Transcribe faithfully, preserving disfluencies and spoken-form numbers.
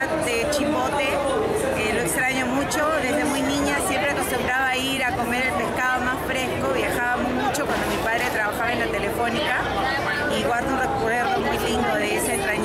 De Chimbote, eh, lo extraño mucho, desde muy niña siempre acostumbraba a ir a comer el pescado más fresco, viajábamos mucho cuando mi padre trabajaba en la Telefónica y guardo un recuerdo muy lindo de ese entrañable.